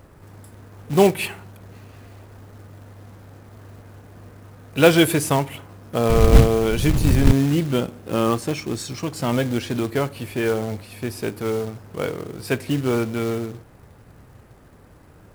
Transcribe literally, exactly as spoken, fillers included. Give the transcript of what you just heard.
Donc, là j'ai fait simple. Euh, j'ai utilisé une lib. Euh, ça, je, je crois que c'est un mec de chez Docker qui fait, euh, qui fait cette, euh, ouais, cette lib de